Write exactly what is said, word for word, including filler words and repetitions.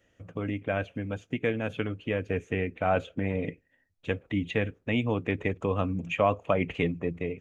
थोड़ी क्लास में मस्ती करना शुरू किया। जैसे क्लास में जब टीचर नहीं होते थे तो हम शॉक फाइट खेलते थे।